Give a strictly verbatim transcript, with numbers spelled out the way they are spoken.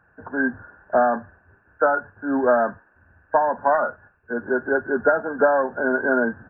um, starts to uh, fall apart. It, it, it, it doesn't go in, in a